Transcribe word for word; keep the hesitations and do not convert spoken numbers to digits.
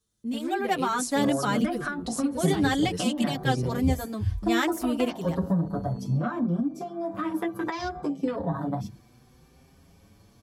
നിങ്ങളുടെ വാഗ്ദാനം പാലിക്കും. ഒരു നല്ല കേക്കിനേക്കാൾ കുറഞ്ഞതൊന്നും ഞാൻ സ്വീകരിക്കില്ല.